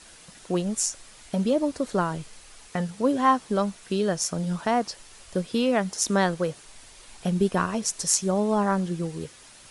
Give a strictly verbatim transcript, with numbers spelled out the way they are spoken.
wings and be able to fly, and will have long feelers on your head to hear and to smell with, and big eyes to see all around you with.